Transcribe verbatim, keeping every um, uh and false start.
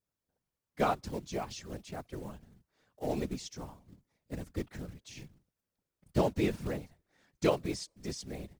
God told Joshua in chapter one, only be strong and of good courage. Don't be afraid. Don't be dismayed.